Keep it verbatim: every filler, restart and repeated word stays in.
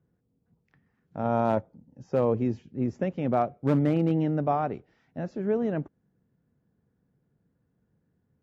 Uh, so he's he's thinking about remaining in the body. And this is really an important